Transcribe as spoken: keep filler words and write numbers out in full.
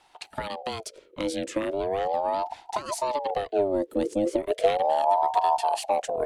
Pretty bit as you travel around the world. Tell us a little bit about your work with Luther Academy, and then we'll get into a sponsor